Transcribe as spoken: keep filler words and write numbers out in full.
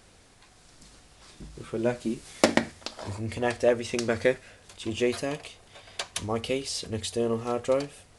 If we're lucky, we can connect everything back up to your J TAC, in my case an external hard drive.